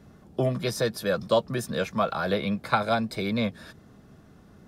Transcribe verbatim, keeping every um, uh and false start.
umgesetzt werden. Dort müssen erstmal alle in Quarantäne.